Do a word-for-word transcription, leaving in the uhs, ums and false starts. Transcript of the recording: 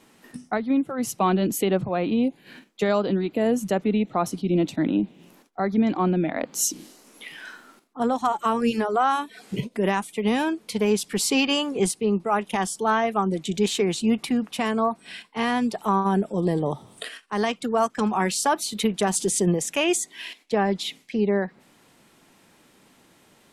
Arguing for respondent, State of Hawaii, Gerald Enriquez, Deputy Prosecuting Attorney. Argument on the merits. Aloha Awinala. Good afternoon. Today's proceeding is being broadcast live on the Judiciary's YouTube channel and on Olelo. I'd like to welcome our substitute justice in this case, Judge Peter